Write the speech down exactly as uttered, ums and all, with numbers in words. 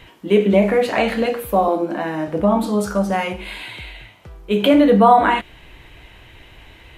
Liplekkers eigenlijk van uh, de balm, zoals ik al zei. Ik kende de balm eigenlijk